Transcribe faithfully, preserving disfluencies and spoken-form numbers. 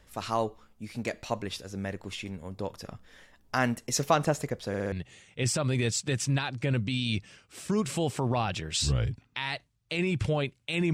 for how you can get published as a medical student or doctor. And it's a fantastic episode. It's something that's that's not going to be fruitful for Rodgers right. at any point, any